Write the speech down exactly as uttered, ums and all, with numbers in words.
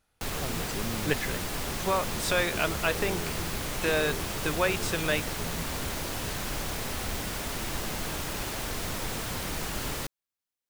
Literally. Well, so um, I think the the way to make